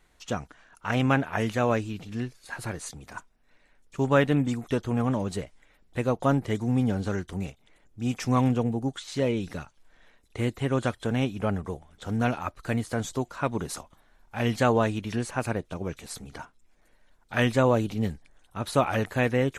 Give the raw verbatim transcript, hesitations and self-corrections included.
주장 아이만 알자와히리를 사살했습니다. 조 바이든 미국 대통령은 어제 백악관 대국민 연설을 통해 미 중앙정보국 씨아이에이가 대테러 작전의 일환으로 전날 아프가니스탄 수도 카불에서 알자와히리를 사살했다고 밝혔습니다. 알자와히리는 앞서 알카에다의